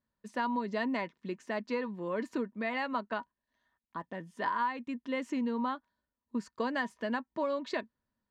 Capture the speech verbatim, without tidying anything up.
दिसा म्हज्या नॅटफ्लिक्साचेर व्हड सूट मेळ्ळ्या म्हाका. आतां जाय तितले सिनेमा हुस्को नासतना पळोवंक शक